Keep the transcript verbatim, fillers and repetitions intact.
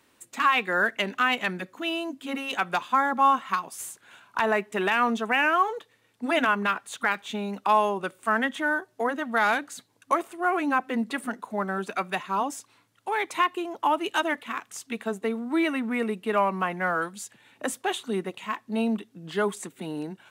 Tiger, and I am the Queen Kitty of the Harbaugh house. I like to lounge around when I'm not scratching all the furniture or the rugs, or throwing up in different corners of the house, or attacking all the other cats because they really, really get on my nerves, especially the cat named Josephine.